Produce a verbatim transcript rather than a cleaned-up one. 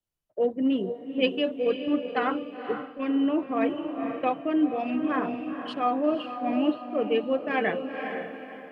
অগ্নি থেকে প্রচুর তাপ উৎপন্ন হয়, তখন ব্রহ্মা সহ সমস্ত দেবতারা